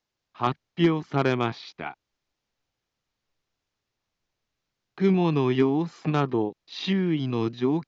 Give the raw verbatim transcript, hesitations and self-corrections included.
発表されました。雲の様子など周囲の状